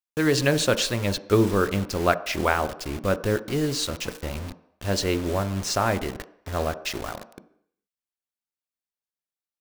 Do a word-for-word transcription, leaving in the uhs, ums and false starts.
There is no such thing as over-intellectuality, but there is such a thing as a one-sided intellectuality.